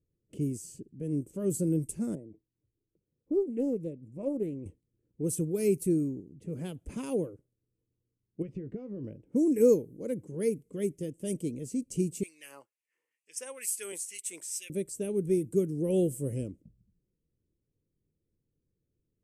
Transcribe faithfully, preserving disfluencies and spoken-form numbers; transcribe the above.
He's been frozen in time. Who knew that voting was a way to, to have power with your government? Who knew? What a great, great thinking. Is he teaching now? Is that what he's doing? He's teaching civics? That would be a good role for him.